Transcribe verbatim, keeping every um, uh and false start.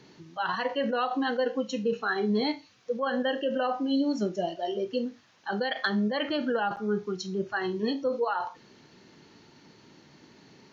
बाहर के ब्लॉक में अगर कुछ डिफाइन है तो वो अंदर के ब्लॉक में यूज़ हो जाएगा, लेकिन अगर अंदर के ब्लॉक में कुछ डिफाइन है तो वो आप